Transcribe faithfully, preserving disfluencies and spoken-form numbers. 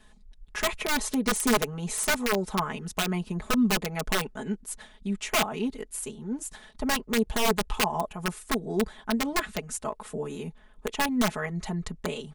Treacherously deceiving me several times by making humbugging appointments, you tried, it seems, to make me play the part of a fool and a laughing-stock for you, which I never intend to be.